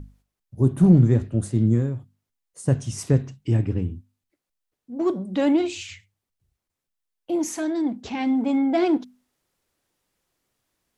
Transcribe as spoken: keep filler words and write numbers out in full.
Retourne vers ton Seigneur, satisfaite et agréée. Bu dönüş insanın kendinden